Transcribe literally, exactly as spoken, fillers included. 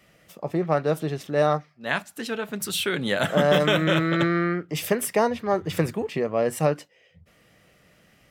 Auf jeden Fall ein dörfliches Flair. Nervt's dich oder findest du es schön hier? Ähm, ich find's gar nicht mal, ich find's gut hier, weil es halt